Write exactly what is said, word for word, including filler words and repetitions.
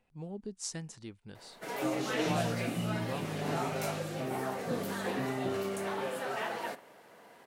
Morbid sensitiveness.